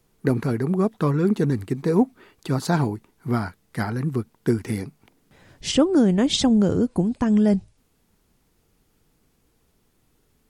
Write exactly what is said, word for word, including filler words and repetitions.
đồng thời đóng góp to lớn cho nền kinh tế Úc, cho xã hội và cả lĩnh vực từ thiện. Số người nói song ngữ cũng tăng lên.